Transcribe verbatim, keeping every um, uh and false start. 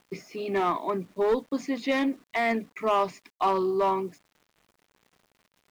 Senna on pole position and Prost along